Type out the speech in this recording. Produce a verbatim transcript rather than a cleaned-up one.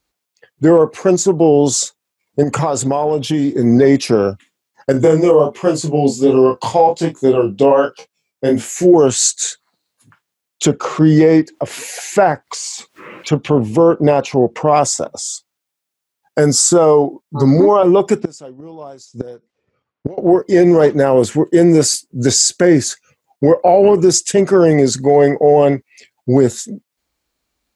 there are principles in cosmology, in nature, and then there are principles that are occultic, that are dark, and forced to create effects to pervert natural process. And so the more I look at this, I realize that what we're in right now is we're in this, this space where all of this tinkering is going on with